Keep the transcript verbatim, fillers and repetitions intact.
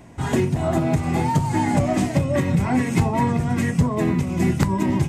Haribo, Haribo, Haribo.